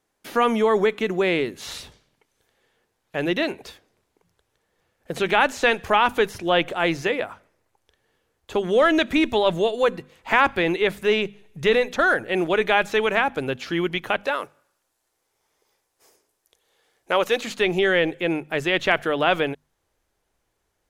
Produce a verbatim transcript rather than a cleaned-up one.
from your wicked ways. And they didn't. And so God sent prophets like Isaiah to warn the people of what would happen if they didn't turn. And what did God say would happen? The tree would be cut down. Now, what's interesting here in, in Isaiah chapter eleven,